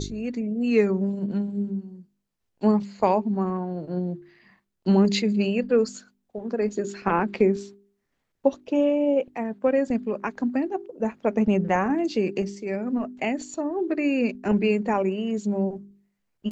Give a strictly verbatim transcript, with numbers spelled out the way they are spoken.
existiria um, um, uma forma, um, um antivírus contra esses hackers, porque, é, por exemplo, a campanha da, da fraternidade esse ano é sobre ambientalismo